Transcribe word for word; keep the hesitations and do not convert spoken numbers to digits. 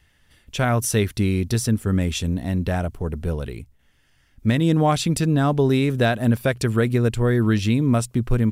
child safety, disinformation, and data portability. Many in Washington now believe that an effective regulatory regime must be put in